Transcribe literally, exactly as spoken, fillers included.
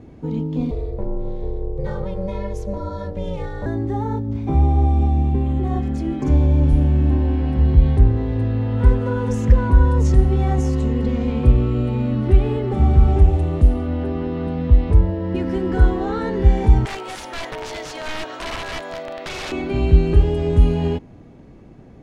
again, knowing there's more beyond the pain of today, and though the scars of yesterday remain, you can go on living as much as your heart needs.